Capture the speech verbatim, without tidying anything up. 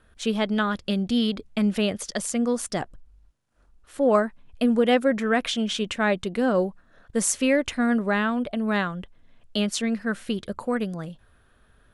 She had not, indeed, advanced a single step. For, in whatever direction she tried to go, the sphere turned round and round, answering her feet accordingly.